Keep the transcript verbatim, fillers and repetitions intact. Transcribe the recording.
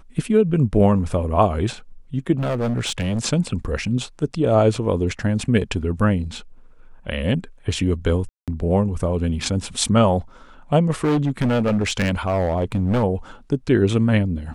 If you had been born without eyes, you could not understand sense impressions that the eyes of others transmit to their brains. And, as you have both been born without any sense of smell, I am afraid you cannot understand how I can know that there is a man there.